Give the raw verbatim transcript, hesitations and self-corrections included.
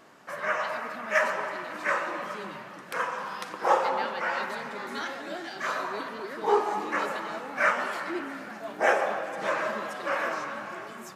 So every time I see it, I try to see it. And now my dog's are not good. I'm really cool. He doesn't know.